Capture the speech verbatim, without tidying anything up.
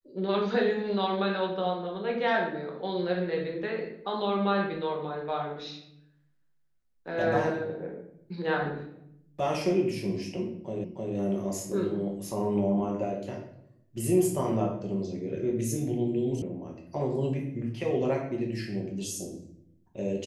Normalin normal olduğu anlamına gelmiyor. Onların evinde anormal bir normal varmış. Ya ben Ee, yani. ben şöyle düşünmüştüm. Yani aslında Hı, bunu sana normal derken bizim standartlarımıza göre ve bizim bulunduğumuz normal. Ama bunu bir ülke olarak bile düşünebilirsin. Ee,